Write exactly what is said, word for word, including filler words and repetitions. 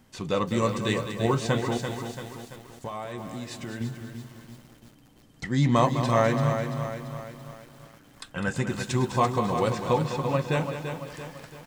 So that'll be on today at four Central, five Eastern, three Mountain Time, and I think it's two o'clock on the West Coast, something like that.